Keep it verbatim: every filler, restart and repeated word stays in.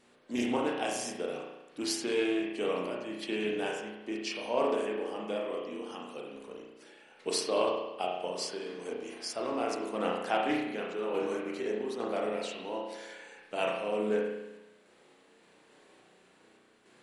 میهمان عزیزی دارم، دوست گرانقدری که نزدیک به چهار دهه با هم در رادیو همکاری میکنیم، استاد عباس محبی. سلام عرض میکنم، تبریک میگم جناب آقای محبی که امروز هم قرار از شما به هر حال